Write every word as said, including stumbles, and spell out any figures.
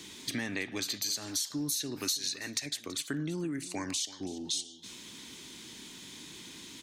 His mandate was to design school syllabuses and textbooks for newly reformed schools.